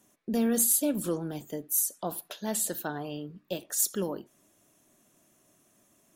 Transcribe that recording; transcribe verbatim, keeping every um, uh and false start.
There are several methods of classifying exploits.